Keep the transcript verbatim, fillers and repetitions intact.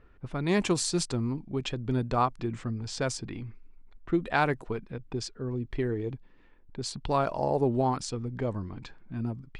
The financial system, which had been adopted from necessity, proved adequate at this early period to supply all the wants of the government and of the people.